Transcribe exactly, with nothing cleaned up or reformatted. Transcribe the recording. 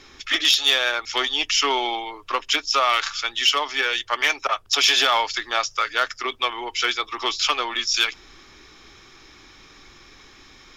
w Pilźnie, w Wojniczu, Probczycach, w Sędziszowie i pamięta, co się działo w tych miastach, jak trudno było przejść na drugą stronę ulicy, jak